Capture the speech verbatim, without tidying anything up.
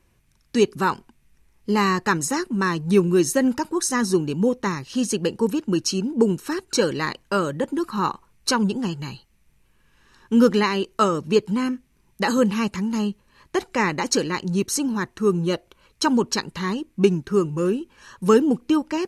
Tuyệt vọng là cảm giác mà nhiều người dân các quốc gia dùng để mô tả khi dịch bệnh covid mười chín bùng phát trở lại ở đất nước họ trong những ngày này. Ngược lại, ở Việt Nam, đã hơn hai tháng nay, tất cả đã trở lại nhịp sinh hoạt thường nhật trong một trạng thái bình thường mới, với mục tiêu kép